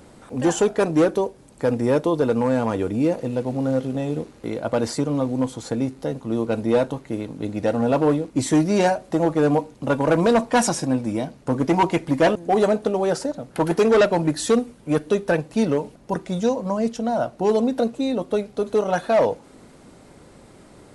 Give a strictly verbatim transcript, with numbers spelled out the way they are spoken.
Claro. Yo soy candidato, candidato de la nueva mayoría en la comuna de Río Negro. Eh, aparecieron algunos socialistas, incluidos candidatos que me quitaron el apoyo. Y si hoy día tengo que recorrer menos casas en el día, porque tengo que explicar, obviamente lo voy a hacer. Porque tengo la convicción y estoy tranquilo, porque yo no he hecho nada. Puedo dormir tranquilo, estoy, estoy, estoy relajado.